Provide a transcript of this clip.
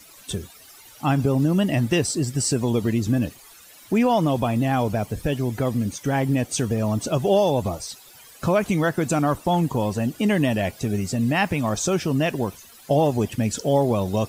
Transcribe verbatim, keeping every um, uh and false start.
two. I'm Bill Newman, and this is the Civil Liberties Minute. We all know by now about the federal government's dragnet surveillance of all of us, collecting records on our phone calls and internet activities and mapping our social networks, all of which makes Orwell look